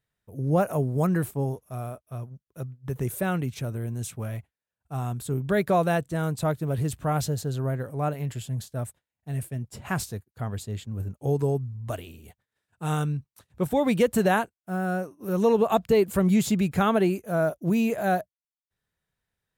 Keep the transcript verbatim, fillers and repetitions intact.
what a wonderful uh, uh, uh, that they found each other in this way. Um, so we break all that down, talking about his process as a writer, a lot of interesting stuff, and a fantastic conversation with an old, old buddy. Um, before we get to that, uh, a little update from U C B Comedy. Uh, we, uh,